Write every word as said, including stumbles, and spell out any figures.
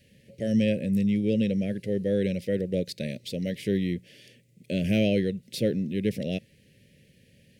permit, and then you will need a migratory bird and a federal duck stamp. So make sure you uh, have all your certain your different li-